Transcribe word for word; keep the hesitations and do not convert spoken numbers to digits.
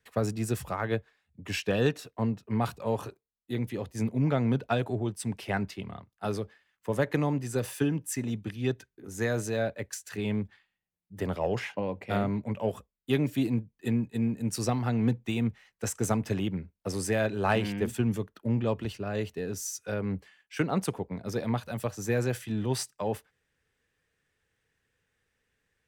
quasi diese Frage gestellt und macht auch irgendwie auch diesen Umgang mit Alkohol zum Kernthema. Also vorweggenommen, dieser Film zelebriert sehr, sehr extrem den Rausch okay. ähm, und auch irgendwie in, in, in, in Zusammenhang mit dem das gesamte Leben. Also sehr leicht. Mhm. Der Film wirkt unglaublich leicht. Er ist ähm, schön anzugucken. Also er macht einfach sehr, sehr viel Lust auf